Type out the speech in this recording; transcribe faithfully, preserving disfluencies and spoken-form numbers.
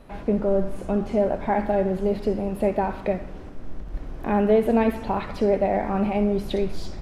African goods until apartheid was lifted in South Africa. And there's a nice plaque to it there on Henry Street.